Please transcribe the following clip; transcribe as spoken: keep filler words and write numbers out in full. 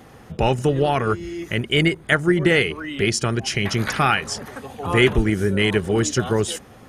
above the water and in it every day based on the changing tides. They believe the native oyster grows